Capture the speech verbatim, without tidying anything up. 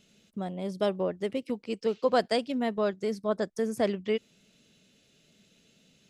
मन है इस बार बर्थडे पे, क्योंकि तेरे को पता है कि मैं बर्थडे बहुत अच्छे से सेलिब्रेट।